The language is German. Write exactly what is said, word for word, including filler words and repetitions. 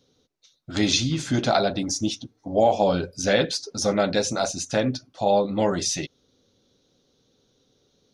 Regie führte allerdings nicht Warhol selbst, sondern dessen Assistent Paul Morrissey.